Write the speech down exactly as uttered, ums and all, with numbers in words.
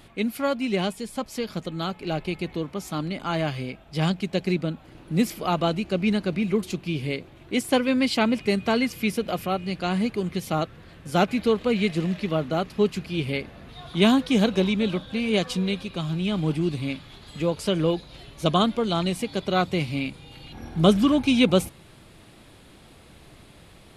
इंफरादी लिहाज से सबसे खतरनाक इलाके के तौर पर सामने आया है, जहाँ की तकरीबन निस्फ आबादी कभी न कभी लुट चुकी है। इस सर्वे में शामिल तैंतालीस फीसद अफराद ने कहा है कि उनके साथ जाती तौर पर ये जुर्म की वारदात हो चुकी है। यहाँ की हर गली में लुटने या छीनने की कहानियाँ मौजूद हैं, जो अक्सर लोग जबान पर लाने से कतराते हैं। मजदूरों की ये बस्ती